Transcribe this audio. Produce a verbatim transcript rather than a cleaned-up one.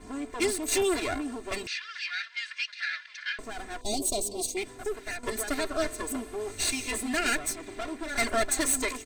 is Julia, and Julia is a character on Sesame Street who happens to have autism. She is not an autistic